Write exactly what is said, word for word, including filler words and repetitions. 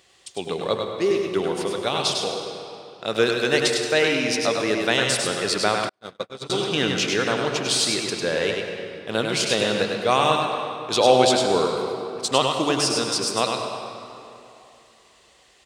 door, a big door for the gospel. Uh, the, the next phase of the advancement is about to come. But there's a little hinge here, and I want you to see it today and understand that God is always at work. It's not coincidence. It's not